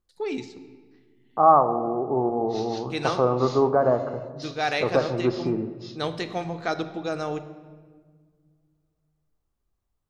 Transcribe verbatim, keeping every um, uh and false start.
com isso. Ah, o, o... Que tá não, falando do Gareca. Do Gareca não ter, não ter convocado o Puga na última.